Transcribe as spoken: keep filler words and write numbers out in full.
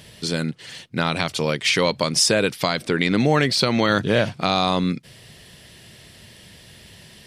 and not have to like show up on set at five thirty in the morning somewhere. Yeah. Um,